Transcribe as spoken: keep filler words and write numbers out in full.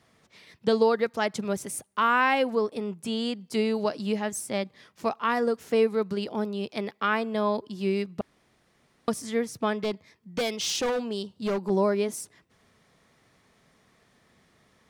The Lord replied to Moses, I will indeed do what you have said, for I look favorably on you, and I know you. But Moses responded, then show me your glorious